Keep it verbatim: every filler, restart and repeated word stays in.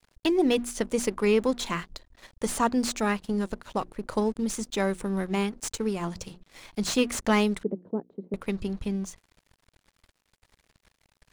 In the midst of this agreeable chat, the sudden striking of a clock recalled Missus Joe from romance to reality, and she exclaimed with a clutch at her crimping pins,